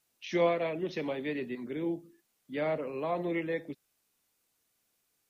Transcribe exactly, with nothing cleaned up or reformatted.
cioara nu se mai vede din grâu, iar lanurile cu